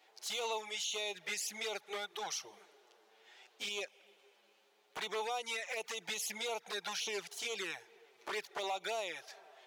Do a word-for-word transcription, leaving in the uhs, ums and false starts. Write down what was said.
Тело вмещает бессмертную душу. И пребывание этой бессмертной души в теле предполагает,